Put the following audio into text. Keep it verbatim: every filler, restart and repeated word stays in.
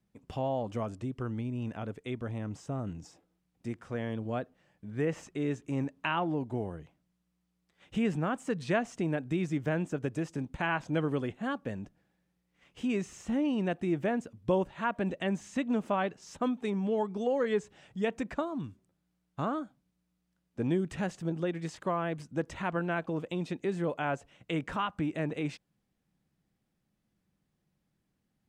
Paul draws deeper meaning out of Abraham's sons, declaring what? This is an allegory. He is not suggesting that these events of the distant past never really happened. He is saying that the events both happened and signified something more glorious yet to come. Huh? The New Testament later describes the tabernacle of ancient Israel as a copy and a